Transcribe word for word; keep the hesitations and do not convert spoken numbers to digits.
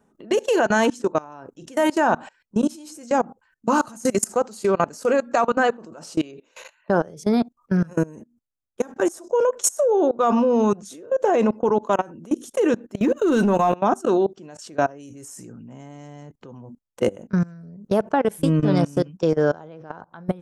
歴がない人がいきなりじゃあ妊娠してじゃあバー担いでスクワットしようなんてそれって危ないことだし、そうですね。うん。うん、やっぱりそこの基礎がもうじゅう代の頃からできてるっていうのがまず大きな違いですよねと思って。うん。やっぱりフィットネスっん。ていうあれがアメリ